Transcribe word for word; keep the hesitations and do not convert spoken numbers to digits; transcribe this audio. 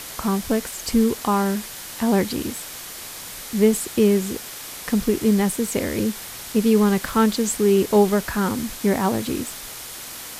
conflicts to our allergies. This is completely necessary if you want to consciously overcome your allergies.